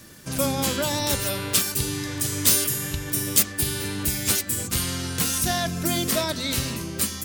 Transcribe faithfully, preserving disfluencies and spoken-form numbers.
Forever. Everybody